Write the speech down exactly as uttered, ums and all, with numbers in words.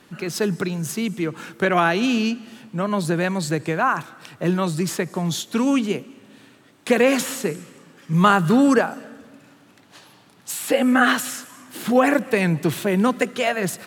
que es el principio. Pero ahí no nos debemos de quedar. Él nos dice: construye, crece, madura, sé más fuerte en tu fe. No te quedes